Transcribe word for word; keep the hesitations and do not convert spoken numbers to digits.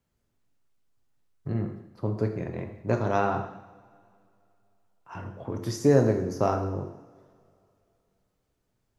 うん。その時はね。だから、あの、こいつ失礼なんだけどさ、あの、